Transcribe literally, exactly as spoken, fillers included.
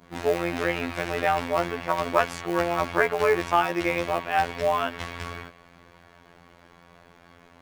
Bowling Green Finley down one to John West, scoring on a breakaway to tie the game up at one.